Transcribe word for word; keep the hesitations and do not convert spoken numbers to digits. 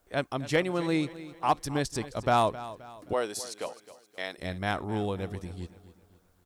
I'm, I'm genuinely optimistic about where this is going and, and Matt Rule and everything he